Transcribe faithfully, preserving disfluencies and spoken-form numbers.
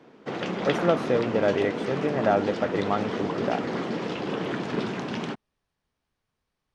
És la seu de la Direcció General de Patrimoni Cultural.